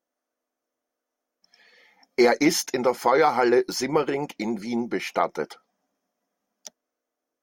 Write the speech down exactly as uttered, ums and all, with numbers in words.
Er ist in der Feuerhalle Simmering in Wien bestattet.